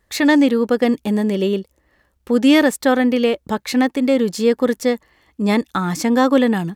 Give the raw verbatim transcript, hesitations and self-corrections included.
ഭക്ഷണ നിരൂപകൻ എന്ന നിലയിൽ, പുതിയ റെസ്റ്റോറൻറിലെ ഭക്ഷണത്തിൻറെ രുചിയെക്കുറിച്ച് ഞാൻ ആശങ്കാകുലനാണ്.